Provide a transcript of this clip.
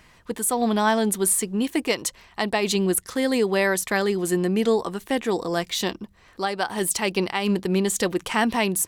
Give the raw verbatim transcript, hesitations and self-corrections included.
with the Solomon Islands was significant, and Beijing was clearly aware Australia was in the middle of a federal election. Labor has taken aim at the minister with campaign